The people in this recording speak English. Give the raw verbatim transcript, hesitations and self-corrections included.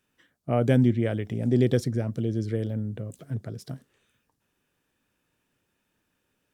uh, than the reality. And the latest example is Israel and uh, and Palestine.